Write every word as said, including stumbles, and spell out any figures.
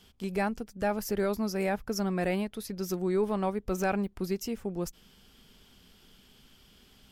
Гигантът дава сериозна заявка за намерението си да завоюва нови пазарни позиции в областта.